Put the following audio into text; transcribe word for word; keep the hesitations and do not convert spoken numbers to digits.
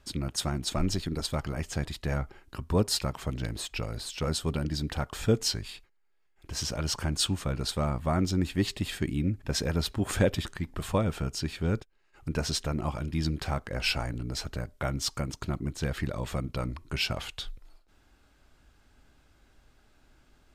neunzehnhundertzweiundzwanzig und das war gleichzeitig der Geburtstag von James Joyce. Joyce wurde an diesem Tag vierzig. Das ist alles kein Zufall. Das war wahnsinnig wichtig für ihn, dass er das Buch fertig kriegt, bevor er vierzig wird und dass es dann auch an diesem Tag erscheint. Und das hat er ganz, ganz knapp mit sehr viel Aufwand dann geschafft.